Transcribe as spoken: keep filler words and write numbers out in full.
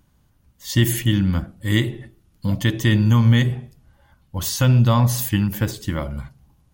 Ces films et ont été nommés au Sundance Film Festival.